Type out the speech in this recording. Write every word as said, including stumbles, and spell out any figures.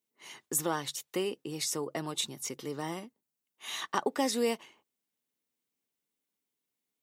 zvlášť ty, jež jsou emočně citlivé, a ukazuje,